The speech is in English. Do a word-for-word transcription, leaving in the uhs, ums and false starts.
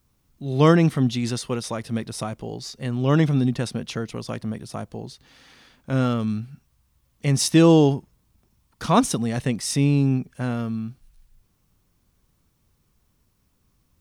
learning from Jesus what it's like to make disciples, and learning from the New Testament church what it's like to make disciples, um, and still constantly, I think, seeing um,